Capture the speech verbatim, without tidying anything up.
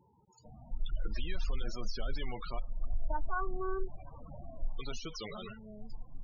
Wir von den Sozialdemokraten Unterstützung an.